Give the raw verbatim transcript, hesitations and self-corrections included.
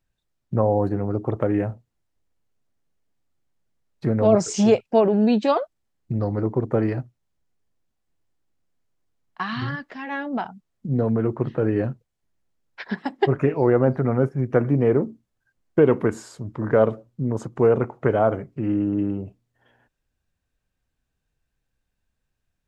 No, yo no me lo cortaría. Yo no me ¿Por, lo, cie- por un millón? no me lo cortaría. No, Ah, caramba. no me lo cortaría. Porque obviamente uno necesita el dinero, pero pues un pulgar no se puede recuperar. Y